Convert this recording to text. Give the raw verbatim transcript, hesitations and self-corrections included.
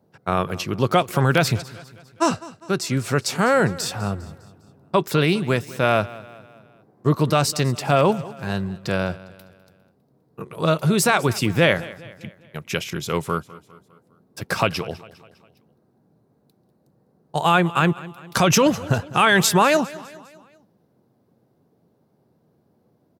Um, and she would look up from her desk and say, "Ah, good, you've returned. Um, hopefully with uh, Rugal dust in tow, and uh, well, who's that with you there?" She, you know, gestures over to Cudgel. Well, I'm I'm Cudgel, Iron Smile.